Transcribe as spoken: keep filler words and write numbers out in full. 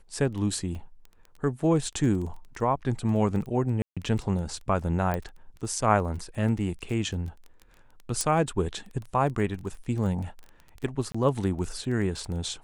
said Lucy. Her voice, too, dropped into more than ordinary gentleness by the night, the silence, and the occasion. Besides which, it vibrated with feeling. It was lovely with seriousness,